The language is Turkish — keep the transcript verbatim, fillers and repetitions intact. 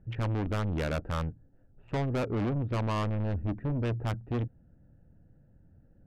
çamurdan yaratan, sonra ölüm zamanını hüküm ve takdir